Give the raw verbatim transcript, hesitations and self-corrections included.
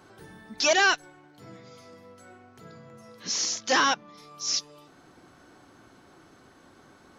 Get up! Stop